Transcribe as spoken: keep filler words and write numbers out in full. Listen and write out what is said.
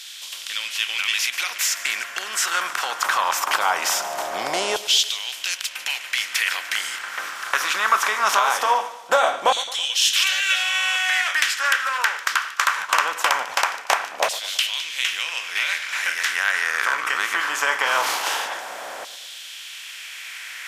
In unsere Runde. Nehmen Sie Platz in unserem Podcast-Kreis. Wir starten Papi-Therapie. Es ist niemand gegen das Haus da? Nein, Marco Stello! Pipi Stello! Hallo zusammen. Was für ein Fang, hey, ja. Hey, hey, hey, hey, Danke, ich fühle mich sehr gern.